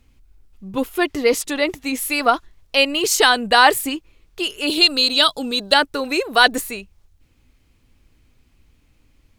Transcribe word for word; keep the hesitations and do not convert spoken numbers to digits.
Buffet restaurant ਦੀ ਸੇਵਾ ਇੰਨੀ ਸ਼ਾਨਦਾਰ ਸੀ ਕੀ ਇਹ ਮੇਰੀਆਂ ਉਮੀਦਾਂ ਤੋਂ ਵੀ ਵੱਧ ਸੀ!